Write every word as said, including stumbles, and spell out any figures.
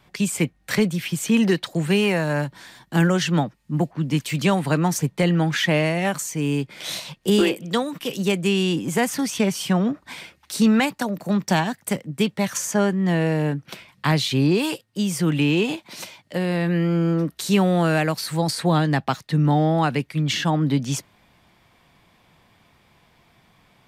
C'est très difficile de trouver euh, un logement. Beaucoup d'étudiants, vraiment, c'est tellement cher. C'est... Et oui. donc, il y a des associations qui mettent en contact des personnes euh, âgées, isolées, euh, qui ont euh, alors souvent soit un appartement avec une chambre de disponibilité,